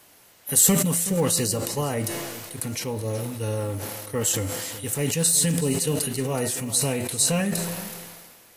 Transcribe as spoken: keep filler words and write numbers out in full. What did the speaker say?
a certain force is applied to control the, the cursor. If I just simply tilt the device from side to side,